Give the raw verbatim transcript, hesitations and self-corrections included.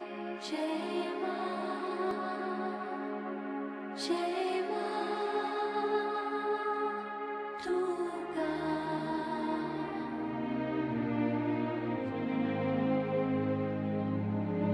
जय मां जय मां दुर्गा